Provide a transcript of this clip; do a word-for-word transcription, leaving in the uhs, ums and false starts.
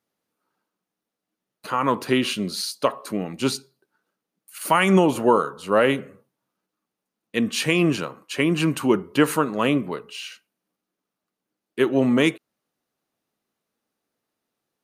connotations stuck to them. Just find those words, right? And change them. Change them to a different language. It will make